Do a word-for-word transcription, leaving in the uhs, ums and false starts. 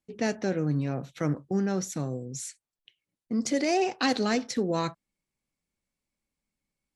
Toruño from Uno Souls, and today I'd like to walk